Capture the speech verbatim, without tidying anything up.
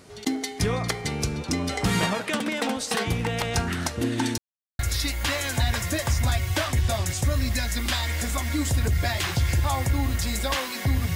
Yo, mejor cambiemos de idea. Shit damn that it fits like thumb thumbs. Really doesn't matter cause I'm used to the baggage. I don't do the jeans, I only do the